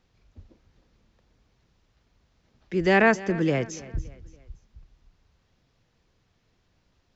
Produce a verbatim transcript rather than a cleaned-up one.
пидарас ты блядь